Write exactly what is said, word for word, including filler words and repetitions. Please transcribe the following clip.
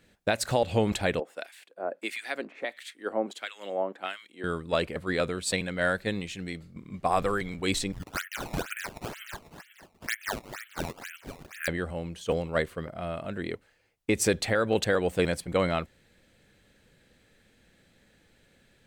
That's called home title theft. Uh, if you haven't checked your home's title in a long time, you're like every other sane American. You shouldn't be bothering wasting have your home stolen right from uh, under you. It's a terrible, terrible thing that's been going on.